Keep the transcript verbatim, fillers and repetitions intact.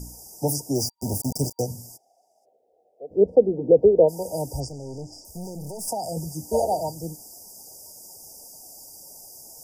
Hvorfor skulle jeg finde det tilstand? Efter du bliver bedt om det af personalet. Men hvorfor er det, de beder dig om det?